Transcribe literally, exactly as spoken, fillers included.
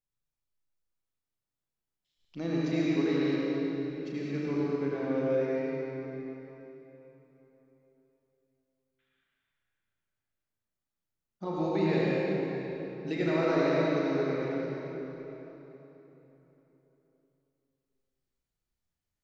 नहीं नहीं, चीज थोड़ी चीज के थोड़ी थोड़ी ना आवाज आएगी। हाँ वो भी है, लेकिन आवाज आएगी ना थोड़ी थोड़ी करके।